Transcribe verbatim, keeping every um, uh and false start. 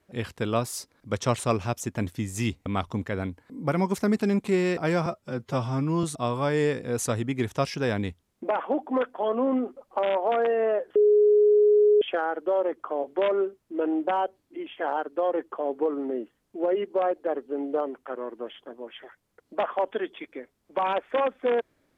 اختلاس به چهار سال حبس تنفیذی محکوم کردن. برای ما گفتن میتونین که آیا تا هنوز آقای صاحبی گرفتار شده یعنی؟ به حکم قانون آقای شهردار کابل من بعد این شهردار کابل نیست و این باید در زندان قرار داشته باشه. به خاطر چی که به اساس